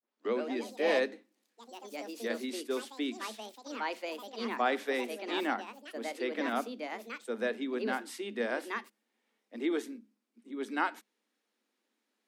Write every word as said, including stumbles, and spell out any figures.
Though he is dead, yet he still, yet he still speaks. By faith, Enoch, By faith, taken Enoch so was taken up so that he would he not was, see death. Not, and he was, he was not